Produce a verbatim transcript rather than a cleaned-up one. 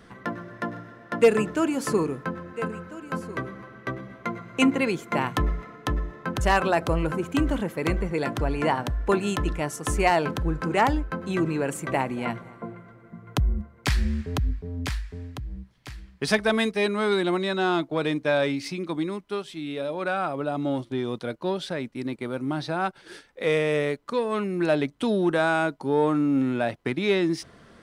Territorio Sur. Territorio Sur. Entrevista. Charla con los distintos referentes de la actualidad, política, social, cultural y universitaria. Exactamente nueve de la mañana, cuarenta y cinco minutos, y ahora hablamos de otra cosa y tiene que ver más allá eh, con la lectura, con la experiencia.